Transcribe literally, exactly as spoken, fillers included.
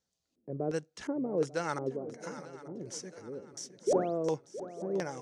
And by the time I was done, I was like, God, I'm sick of it. So, you know.